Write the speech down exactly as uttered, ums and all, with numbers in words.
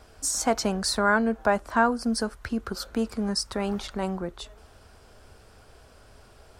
setting surrounded by thousands of people speaking a strange language.